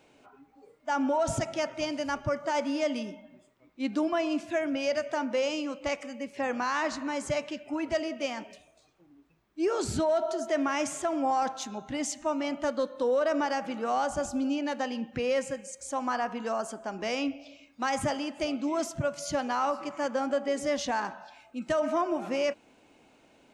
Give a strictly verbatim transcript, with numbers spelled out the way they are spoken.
da moça que atende na portaria ali. E de uma enfermeira também, o técnico de enfermagem, mas é que cuida ali dentro. E os outros demais são ótimos, principalmente a doutora maravilhosa, as meninas da limpeza, diz que são maravilhosas também, mas ali tem duas profissionais que estão dando a desejar. Então vamos ver.